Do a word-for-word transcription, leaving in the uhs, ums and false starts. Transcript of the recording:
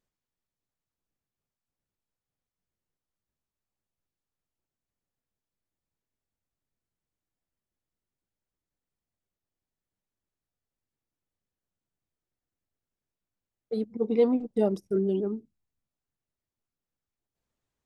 Yapabilemeyeceğim sanırım.